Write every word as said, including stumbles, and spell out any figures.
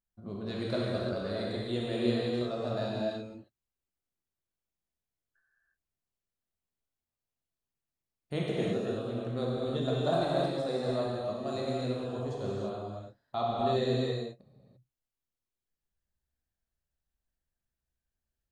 वो मुझे विकल्प बता दें क्योंकि ये मेरे लिए भी थोड़ा-सा नया-नया हिंट दे दो चलो हिंट में मुझे लगता नहीं मैं इसको सही जवाब दे पाऊँगा लेकिन चलो मैं कोशिश करूँगा। आप मुझे